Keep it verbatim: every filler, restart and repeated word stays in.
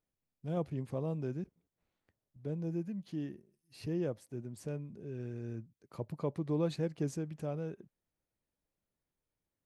Ne yapayım falan dedi. Ben de dedim ki şey yap dedim, sen e, kapı kapı dolaş, herkese bir tane